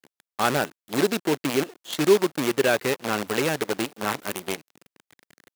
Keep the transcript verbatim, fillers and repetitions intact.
ஆனால் இறுதிப் போட்டியில் ஷிரோவுக்கு எதிராக நான் விளையாடுவதை நான் அறிவேன்.